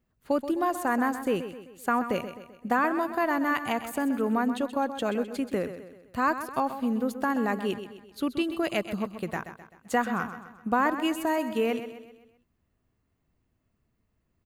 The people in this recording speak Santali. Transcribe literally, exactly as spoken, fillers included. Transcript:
ᱯᱷᱚᱛᱤᱢᱟ ᱥᱟᱱᱟ ᱥᱮᱠᱷ ᱥᱟᱣᱛᱮ ᱫᱟᱲᱢᱟᱠᱟᱲ ᱟᱱᱟᱜ ᱮᱠᱥᱚᱱ ᱨᱳᱢᱟᱧᱪᱚᱠᱚᱨ ᱪᱚᱞᱚᱛ ᱪᱤᱛᱟᱹᱨ ᱛᱷᱟᱜᱽᱥ ᱚᱯᱷ ᱦᱤᱱᱫᱩᱥᱛᱟᱱ ᱞᱟᱹᱜᱤᱫ ᱥᱩᱴᱤᱝ ᱠᱚ ᱮᱛᱚᱦᱚᱵ ᱠᱮᱫᱟ, ᱡᱟᱦᱟᱸ ᱵᱟᱨᱜᱮᱥᱟᱭ ᱜᱮᱞ